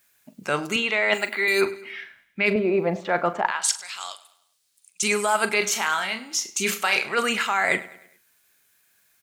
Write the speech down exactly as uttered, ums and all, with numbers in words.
the leader in the group. Maybe you even struggle to ask for help. Do you love a good challenge? Do you fight really hard?